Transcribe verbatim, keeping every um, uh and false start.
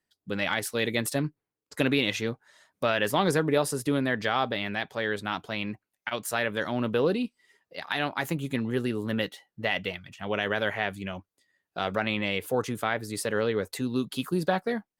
when they isolate against him, it's going to be an issue. But as long as everybody else is doing their job and that player is not playing outside of their own ability, I don't. I think you can really limit that damage. Now, would I rather have, you know, uh, running a four two five, as you said earlier, with two Luke Kuechlys back there?